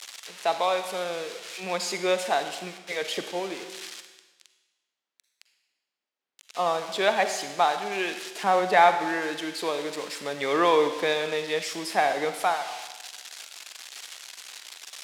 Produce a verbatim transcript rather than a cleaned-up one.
再报一份墨西哥菜，就是那个 Chipotle。嗯，觉得还行吧，就是他们家不是就做了各种什么牛肉跟那些蔬菜跟饭。